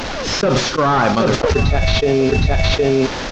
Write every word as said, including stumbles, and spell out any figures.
Subscribe, motherfucker. Protection, protection.